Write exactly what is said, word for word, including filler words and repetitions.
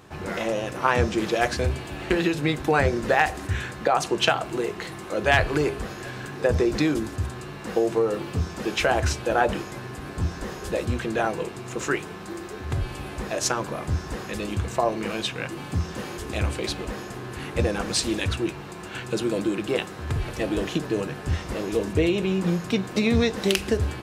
And I am Jay Jackson. Here's just me playing that gospel chop lick, or that lick that they do over the tracks that I do, that you can download for free at SoundCloud. And then you can follow me on Instagram and on Facebook. And then I'm gonna see you next week, because we're gonna do it again. And we're gonna keep doing it. And we're gonna, baby, you can do it, take the